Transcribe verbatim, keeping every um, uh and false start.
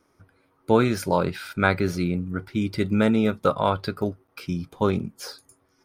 "Boys Life" magazine repeated many of the article key points.